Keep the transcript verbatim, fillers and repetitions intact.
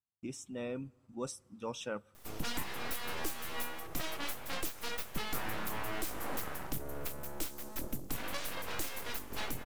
His name was Joseph.